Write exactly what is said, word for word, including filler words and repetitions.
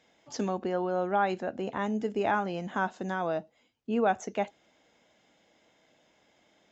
The automobile will arrive at the end of the alley in half an hour. You are to get